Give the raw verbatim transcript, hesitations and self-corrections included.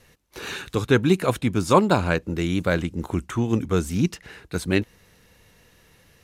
Doch der Blick auf die Besonderheiten der jeweiligen Kulturen übersieht, dass Menschen